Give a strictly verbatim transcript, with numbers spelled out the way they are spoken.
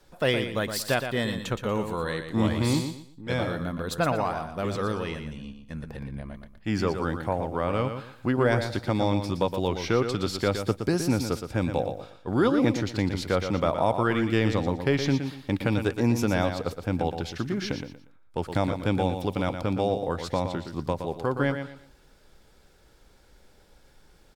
They like stepped in and took over a place. Mm-hmm. Yeah. I remember. It's been a while. That was early in the in the pandemic. He's over in Colorado. We were asked to come on to the Buffalo Show to discuss the business of pinball. A really interesting discussion about operating games on location and kind of the ins and outs of pinball distribution. Both Comet Pinball and Flippin' Out Pinball are sponsors of the Buffalo program.